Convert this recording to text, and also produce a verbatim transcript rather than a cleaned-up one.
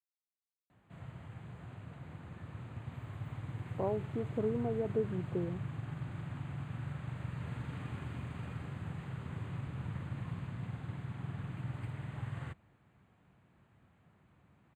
Пауки Крыма ядовитые.